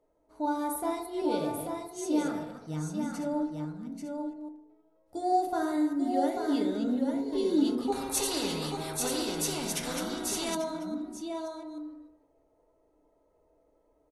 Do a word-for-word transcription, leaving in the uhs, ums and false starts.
花三月下扬州，扬州。孤帆远影碧空尽，唯见长江。